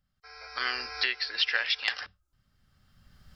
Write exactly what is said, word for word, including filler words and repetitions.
I'm Dukes in this trash can.